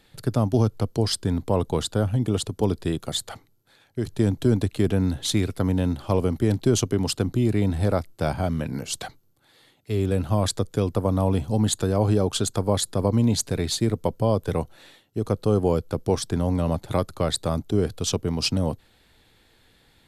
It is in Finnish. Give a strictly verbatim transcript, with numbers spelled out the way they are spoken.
Jatketaan puhetta Postin palkoista ja henkilöstöpolitiikasta. Yhtiön työntekijöiden siirtäminen halvempien työsopimusten piiriin herättää hämmennystä. Eilen haastateltavana oli omistajaohjauksesta vastaava ministeri Sirpa Paatero, joka toivoo, että Postin ongelmat ratkaistaan työehtosopimusneuvotteluilla.